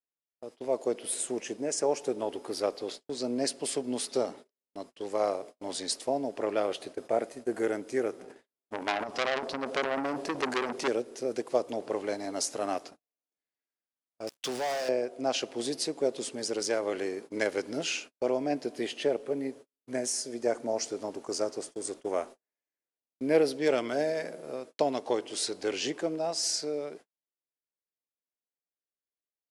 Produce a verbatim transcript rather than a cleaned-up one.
Това, което се случи днес, е още едно доказателство за неспособността на това мнозинство, на управляващите партии да гарантират нормалната работа на парламента и да гарантират адекватно управление на страната. Това е наша позиция, която сме изразявали неведнъж. Парламентът е изчерпан и днес видяхме още едно доказателство за това. Не разбираме тона, който се държи към нас.